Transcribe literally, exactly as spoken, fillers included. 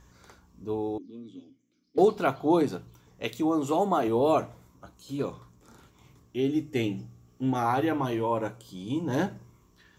do, do anzol. Outra coisa é que o anzol maior, aqui ó, ele tem uma área maior aqui, né?